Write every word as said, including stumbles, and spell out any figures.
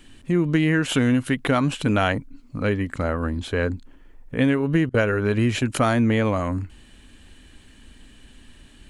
"He will be here soon if he comes tonight," Lady Clavering said, "and it will be better that he should find me alone."